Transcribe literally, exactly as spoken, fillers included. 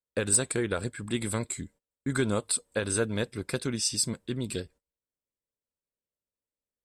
Elles accueillent la République vaincue; huguenotes, elles admettent le catholicisme émigré.